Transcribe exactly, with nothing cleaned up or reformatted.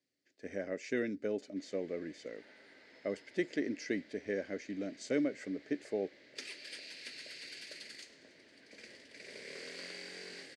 to hear how Shirin built and sold Oriso. I was particularly intrigued to hear how she learnt so much from the pitfall